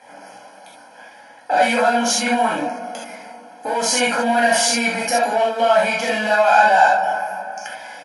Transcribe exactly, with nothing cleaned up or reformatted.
أيها المسلمون، أوصيكم ونفسي بتقوى الله جل وعلا.